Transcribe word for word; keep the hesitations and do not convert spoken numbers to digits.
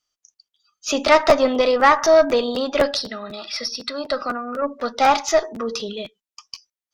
Si tratta di un derivato dell'idrochinone, sostituito con un gruppo terzo butile.